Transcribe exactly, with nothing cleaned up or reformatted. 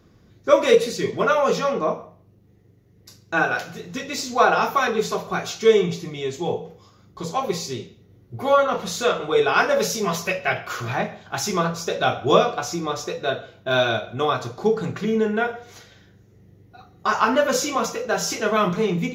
Don't get it twisted. When I was younger, uh, like, th th this is why like, I find this stuff quite strange to me as well. Because obviously, growing up a certain way, like I never see my stepdad cry. I see my stepdad work. I see my stepdad uh, know how to cook and clean and that. I, I never see my stepdad sitting around playing video.